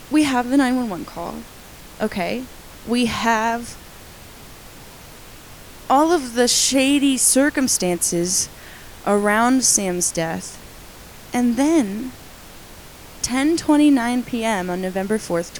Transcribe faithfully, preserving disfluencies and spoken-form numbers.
we have the nine one one call. Okay. We have all of the shady circumstances around Sam's death. And then ten twenty-nine p.m. on November fourth,